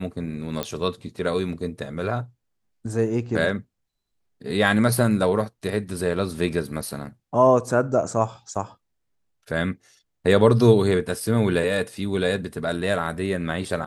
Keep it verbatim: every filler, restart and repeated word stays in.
ممكن ونشاطات كتيرة قوي ممكن تعملها. زي ايه كده؟ فاهم؟ يعني مثلا لو رحت حتة زي لاس فيجاس مثلا. اه تصدق، صح صح. فاهم؟ هي برضو هي متقسمة ولايات، في ولايات بتبقى اللي هي العادية، المعيشة